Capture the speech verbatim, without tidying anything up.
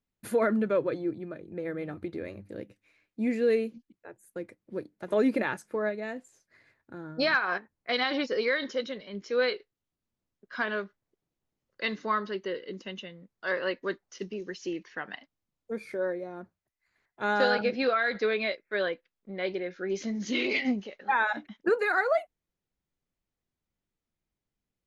informed about what you you might may or may not be doing. I feel like usually that's like what that's all you can ask for, I guess. Um, Yeah. And as you said, your intention into it kind of informs like the intention or like what to be received from it. for sure, yeah. So like if Um, you are doing it for like negative reasons, you're gonna get yeah. like No, there are like